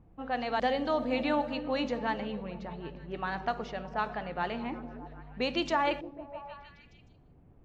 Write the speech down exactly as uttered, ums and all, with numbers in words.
करने वाले दरिंदों भेड़ियों की कोई जगह नहीं होनी चाहिए। ये मानवता को शर्मसार करने वाले हैं। बेटी चाहे